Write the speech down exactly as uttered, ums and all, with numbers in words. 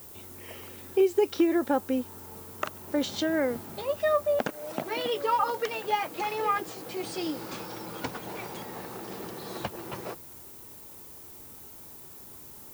He's the cuter puppy. For sure. There you go, baby. Brady, don't open it yet. Kenny wants to see.